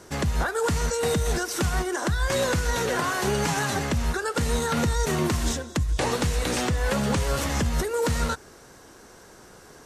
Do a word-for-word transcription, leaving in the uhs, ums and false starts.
I'm the way the eagles flying higher and higher. Gonna be a man in motion. All I need is a pair of wheels.